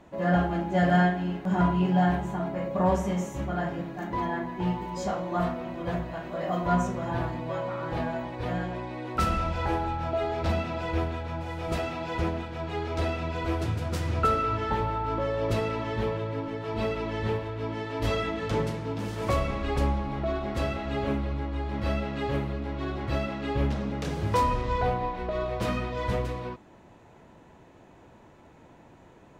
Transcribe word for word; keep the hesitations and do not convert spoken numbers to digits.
dalam menjalani kehamilan sampai proses melahirkannya nanti, insya Allah dimudahkan oleh Allah Subhanahu wa Ta'ala.